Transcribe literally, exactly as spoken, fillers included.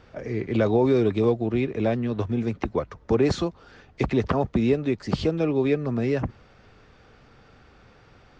eh, el agobio de lo que va a ocurrir el año dos mil veinticuatro. Por eso es que le estamos pidiendo y exigiendo al gobierno medidas